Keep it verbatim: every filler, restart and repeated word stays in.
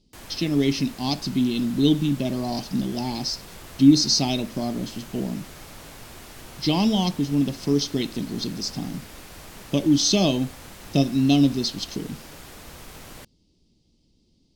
This generation ought to be and will be better off than the last due to societal progress was born. John Locke was one of the first great thinkers of this time, but Rousseau thought that none of this was true.